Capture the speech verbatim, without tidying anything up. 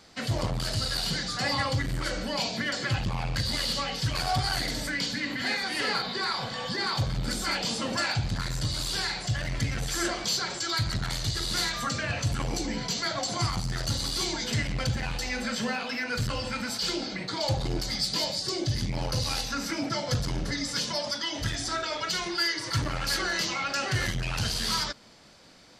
Rallying the souls of the stupid. Call goofies, smoke stupid. Motor like the zoo, throw a two piece, expose the goofies, turn over new leaves. Train,